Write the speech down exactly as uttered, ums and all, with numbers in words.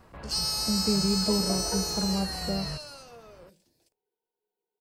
Убери, дурак, информация.